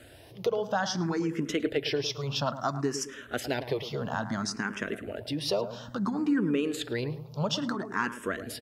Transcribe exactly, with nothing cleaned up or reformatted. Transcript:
good old-fashioned way you can take a picture, screenshot of this uh, snap code here and add me on Snapchat if you want to do so. But going to your main screen, I want you to go to Add Friends.